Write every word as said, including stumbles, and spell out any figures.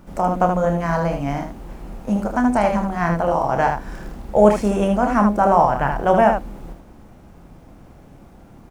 ตอนประเมินงานอะไรเงี้ยอิงก็ตั้งใจทำงานตลอดอะโอทีอิงก็ทำตลอดอะแล้วแบบ